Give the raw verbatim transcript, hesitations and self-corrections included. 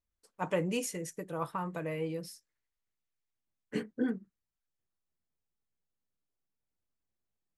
aprendices que trabajaban para ellos.